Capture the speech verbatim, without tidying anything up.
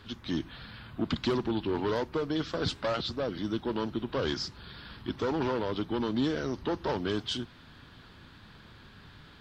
de que o pequeno produtor rural também faz parte da vida econômica do país. Então, no Jornal de Economia é totalmente